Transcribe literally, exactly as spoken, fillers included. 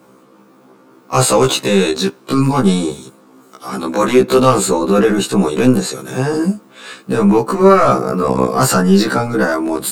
朝起きてじゅっぷんごに、あの、ボリウッドダンスを踊れる人もいるんですよね。でも僕は、あの、朝にじかんぐらいはもうず